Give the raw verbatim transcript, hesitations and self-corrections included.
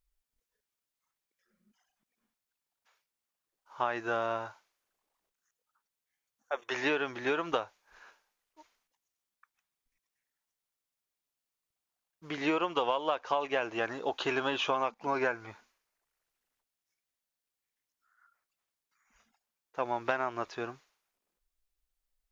Hayda. Ha, biliyorum biliyorum da. Biliyorum da vallahi kal geldi yani o kelime şu an aklıma gelmiyor. Tamam ben anlatıyorum.